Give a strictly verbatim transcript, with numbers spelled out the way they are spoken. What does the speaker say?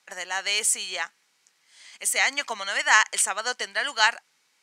de la dehesilla. Ese año, como novedad, el sábado tendrá lugar